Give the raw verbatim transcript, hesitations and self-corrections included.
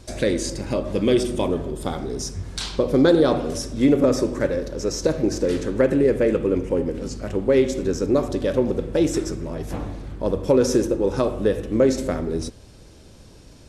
place to help the most vulnerable families. But for many others, universal credit as a stepping stone to readily available employment at a wage that is enough to get on with the basics of life are the policies that will help lift most families